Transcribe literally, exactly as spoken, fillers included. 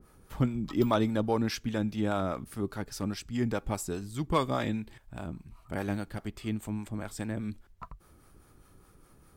von ehemaligen Narbonne-Spielern, die ja für Carcassonne spielen. Da passt er super rein. Ähm, war ja lange Kapitän vom, vom R C N M.